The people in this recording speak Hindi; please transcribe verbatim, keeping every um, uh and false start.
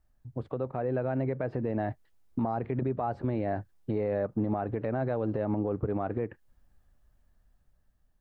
उसको तो खाली लगाने के पैसे देना है। मार्केट भी पास में ही है। ये अपनी मार्केट है ना, क्या बोलते हैं, मंगोलपुरी मार्केट।